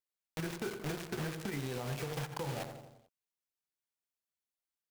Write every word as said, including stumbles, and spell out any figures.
Le feu, le feu, le feu, il est là, mais je vais faire comment?